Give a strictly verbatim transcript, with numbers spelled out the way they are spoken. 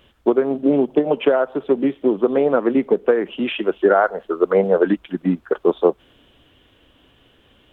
In v tem času se v bistvu zamenja veliko, v tej hiši v Sirarni se zamenja veliko ljudi, ker to so